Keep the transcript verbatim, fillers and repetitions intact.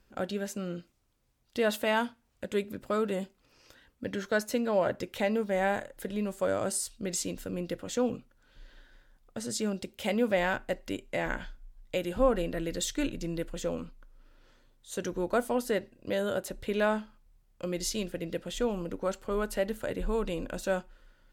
Og de var sådan, det er også fair, at du ikke vil prøve det. Men du skal også tænke over, at det kan jo være, for lige nu får jeg også medicin for min depression. Og så siger hun, det kan jo være, at det er A D H D'en, der lidt er skyld i din depression. Så du kunne godt fortsætte med at tage piller og medicin for din depression, men du kunne også prøve at tage det for A D H D'en, og så